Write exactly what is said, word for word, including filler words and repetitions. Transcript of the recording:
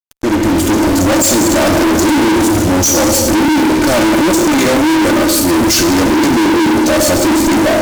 Vecumā dzīves mūsu valsts brīvība, kā arī iespējami ienas bijuši jau iedzīvotāju tās attīstībā.